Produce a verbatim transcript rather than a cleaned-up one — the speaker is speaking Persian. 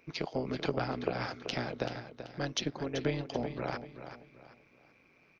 که قوم تو به هم رحم کردند، من چگونه به این قوم رحم